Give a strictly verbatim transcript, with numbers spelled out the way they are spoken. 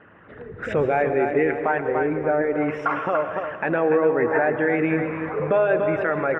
So guys, they did find the eggs already, so I know we're over exaggerating, but these are my